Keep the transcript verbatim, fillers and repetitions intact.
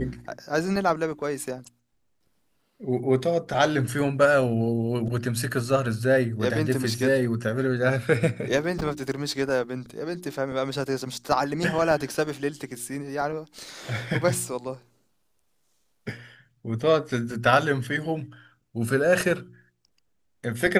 عايزين نلعب لعب كويس يعني. و- وتقعد تعلم فيهم بقى و... وتمسك الزهر ازاي يا بنت وتحدف مش كده. ازاي وتعمله مش عارف يا إيه. بنت ما بتترميش كده يا بنت، يا بنت فهمي بقى، مش هت... مش هتعلميها ولا هتكسبي في ليلتك الصيني يعني. وبس والله. وتقعد تتعلم فيهم، وفي الاخر الفكرة